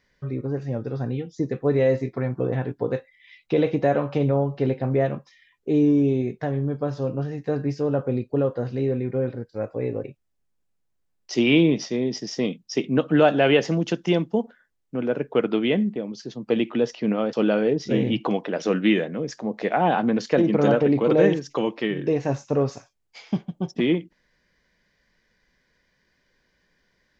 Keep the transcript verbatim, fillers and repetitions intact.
libros del Señor de los Anillos. Sí te podría decir, por ejemplo, de Harry Potter, que le quitaron, que no, que le cambiaron. Y también me pasó, no sé si te has visto la película o te has leído el libro del retrato de Dorian. Sí, sí, sí, sí. sí. No, lo- la vi hace mucho tiempo, no la recuerdo bien. Digamos que son películas que uno ve sola vez y, y Sí, como que las olvida, ¿no? Es como que, ah, a menos que sí, alguien pero te la las película recuerde, es es como que, desastrosa. sí.